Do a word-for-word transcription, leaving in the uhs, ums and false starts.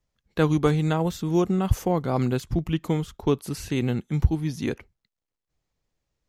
Darüber hinaus wurden nach Vorgaben des Publikums kurze Szenen improvisiert.